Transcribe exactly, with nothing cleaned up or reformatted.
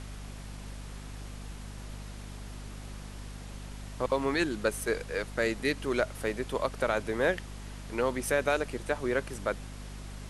هو ممل بس فايدته، لا فايدته اكتر على الدماغ، ان هو بيساعد عقلك يرتاح ويركز بعد